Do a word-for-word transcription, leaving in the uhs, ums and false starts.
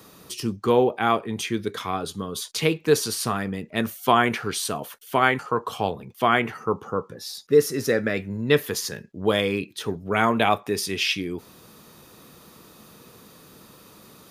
to go out into the cosmos, take this assignment, and find herself, find her calling, find her purpose. This is a magnificent way to round out this issue.